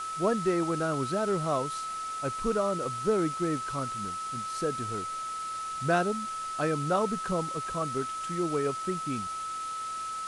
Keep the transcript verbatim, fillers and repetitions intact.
One day when I was at her house, I put on a very grave countenance and said to her, "Madam, I am now become a convert to your way of thinking.